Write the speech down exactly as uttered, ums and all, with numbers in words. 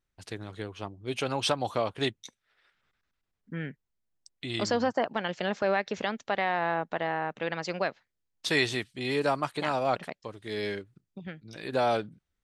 las tecnologías que usamos. De hecho, no usamos JavaScript. Mm. O sea, Y usaste, bueno, al final fue back y front para, para programación web. sí, sí, y era más que Ya, nada back, perfecto. porque Ujú. era